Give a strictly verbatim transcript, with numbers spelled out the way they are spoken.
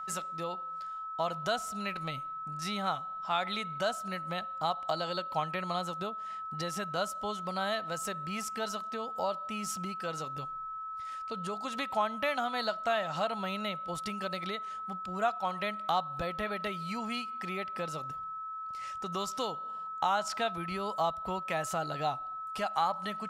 दे सकते हो और दस मिनट में, जी हाँ हार्डली दस मिनट में आप अलग अलग कंटेंट बना सकते हो। जैसे दस पोस्ट बनाए वैसे बीस कर सकते हो और तीस भी कर सकते हो। तो जो कुछ भी कंटेंट हमें लगता है हर महीने पोस्टिंग करने के लिए, वो पूरा कंटेंट आप बैठे बैठे यूं ही क्रिएट कर सकते हो। तो दोस्तों आज का वीडियो आपको कैसा लगा? क्या आपने कुछ